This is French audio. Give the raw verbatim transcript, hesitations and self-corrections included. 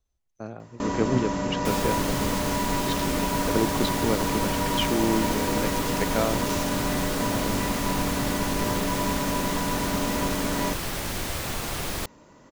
Ah oui, au Pérou, il y a beaucoup de choses à faire. Tout ce qui est la vallée de Cusco avec le Machu Picchu, le lac Titicaca. Euh,